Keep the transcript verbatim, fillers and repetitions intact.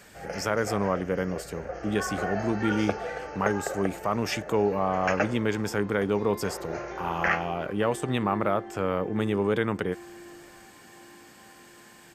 zarezonovali verejnosťou. Ľudia si ich obľúbili, majú svojich fanúšikov a vidíme, že sme sa vybrali dobrou cestou. A ja osobne mám rád umenie vo verejnom priestore.